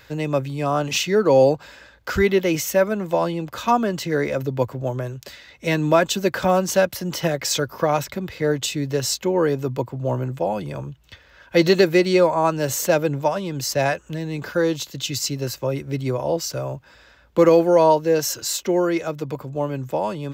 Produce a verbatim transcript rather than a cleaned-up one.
the name of Jan Sheardol, created a seven-volume commentary of the Book of Mormon, and much of the concepts and texts are cross-compared to this story of the Book of Mormon volume. I did a video on this seven-volume set, and encourage that you see this video also. But overall, this story of the Book of Mormon volume